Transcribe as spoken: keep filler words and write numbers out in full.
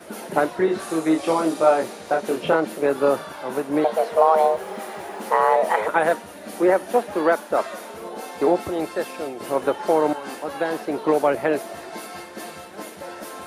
I'm pleased to be joined by Doctor Chan together with me this morning. And I have, we have just wrapped up the opening session of the Forum on Advancing Global Health